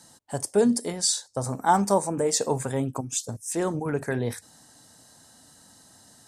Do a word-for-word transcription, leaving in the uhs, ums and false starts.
Het punt is dat een aantal van deze overeenkomsten veel moeilijker ligt.